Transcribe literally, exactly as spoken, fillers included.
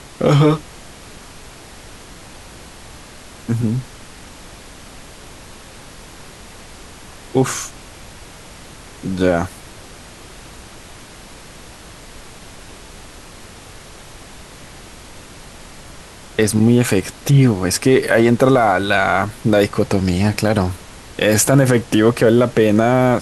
Ajá. Ujú. Uf, ya. Es muy efectivo. Es que ahí entra la, la, la dicotomía, claro. Es tan efectivo que vale la pena